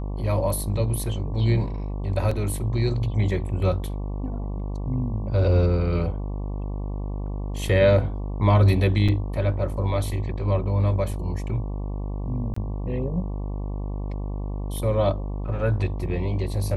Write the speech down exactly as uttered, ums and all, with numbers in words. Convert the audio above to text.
Ya aslında bu sefer bugün ya daha doğrusu bu yıl gitmeyecektim zaten. Hmm. Ee, şeye Mardin'de bir teleperformans şirketi vardı, ona başvurmuştum. Hmm. Ee? Sonra reddetti beni. Geçen sene